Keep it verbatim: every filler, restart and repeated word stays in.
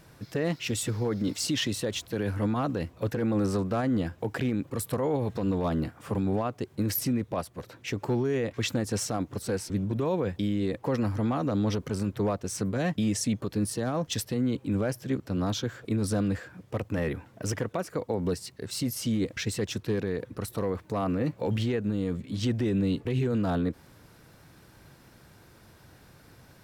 Те, що сьогодні всі шістдесят чотири громади отримали завдання, окрім просторового планування, формувати інвестиційний паспорт. Що коли почнеться сам процес відбудови, і кожна громада може презентувати себе і свій потенціал в частині інвесторів та наших іноземних партнерів. Закарпатська область всі ці шістдесят чотири просторових плани об'єднує в єдиний регіональний